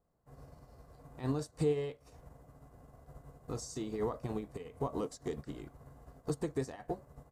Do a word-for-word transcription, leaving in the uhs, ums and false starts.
And let's pick, let's see here, what can we pick? What looks good to you? Let's pick this apple.